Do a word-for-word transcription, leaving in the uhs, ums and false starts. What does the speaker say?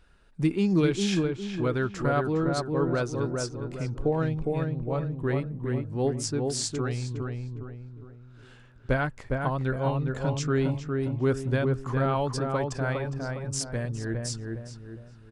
The English, the English whether travelers, travelers or residents, or residents came pouring, pouring in one great, great convulsive stream, stream back, back on their own their country, country with them with crowds, crowds of Italians, Italians and Spaniards. Spaniards.